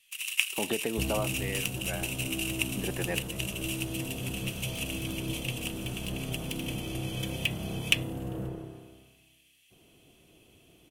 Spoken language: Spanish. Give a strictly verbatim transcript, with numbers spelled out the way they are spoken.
¿Con qué te gustaba hacer para entretenerte?